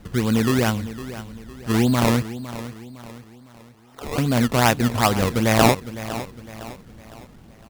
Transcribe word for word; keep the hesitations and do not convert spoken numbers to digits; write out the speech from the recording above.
คือวันนี้หรือยังรู้ไหมตั้งนั้นกลายเป็นข่าวใหญ่ไปแล้ว